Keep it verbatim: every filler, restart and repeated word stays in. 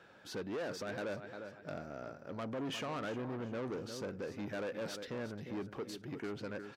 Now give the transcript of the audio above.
said yes. I had a, uh, my buddy Sean, I didn't even know this, said that he had a S ten and he had put speakers in it.